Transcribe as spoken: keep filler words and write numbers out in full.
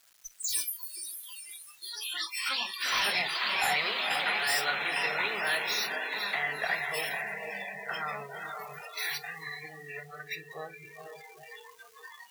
Okay, I, I love you very much, and I hope um, there's really a lot of people